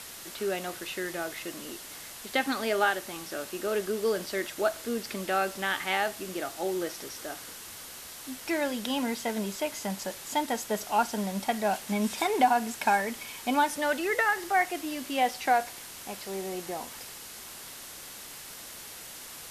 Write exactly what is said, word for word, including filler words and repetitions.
the two I know for sure dogs shouldn't eat. There's definitely a lot of things though. If you go to Google and search what foods can dogs not have, you can get a whole list of stuff. Girly Gamer seventy-six sent us this awesome Nintendo Nintendogs card and wants to know, do your dogs bark at the U P S truck? Actually, they don't.